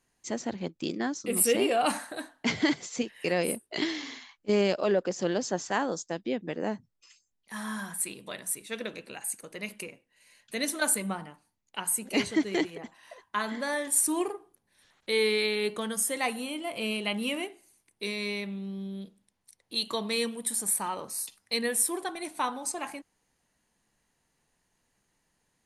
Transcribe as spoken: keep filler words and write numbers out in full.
Quizás argentinas, ¿En no sé. serio? Sí, creo yo. Eh, o lo que son los asados también, ¿verdad? Ah, sí, bueno, sí, yo creo que clásico. Tenés que, tenés una semana, así que yo te diría, anda al sur, eh, conocé la, hiela- eh, la nieve eh, y comé muchos asados. En el sur también es famoso la gente